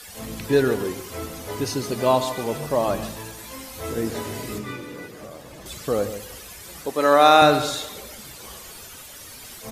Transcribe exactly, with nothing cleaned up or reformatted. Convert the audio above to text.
bitterly. This is the gospel of Christ. Praise God. Let's pray. Open our eyes